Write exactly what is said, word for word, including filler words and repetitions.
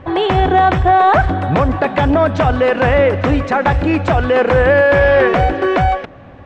মনটা কেন চলে রে তুই ছাড়া কি চলে রে।